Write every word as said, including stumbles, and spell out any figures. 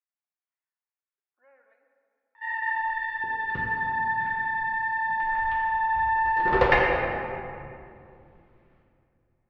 Rarely.